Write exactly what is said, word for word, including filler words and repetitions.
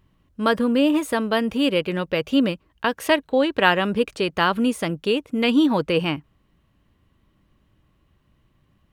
मधुमेह संबंधी रेटिनोपैथी में अक्सर कोई प्रारंभिक चेतावनी संकेत नहीं होते हैं।